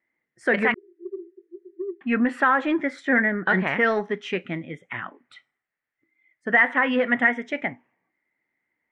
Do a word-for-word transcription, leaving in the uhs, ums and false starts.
So you're, you're massaging the sternum okay. until the chicken is out. So that's how you hypnotize a chicken.